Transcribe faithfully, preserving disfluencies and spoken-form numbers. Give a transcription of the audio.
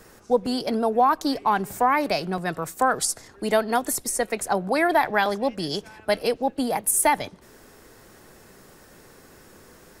will be in Milwaukee on Friday, November first. We don't know the specifics of where that rally will be, but it will be at seven.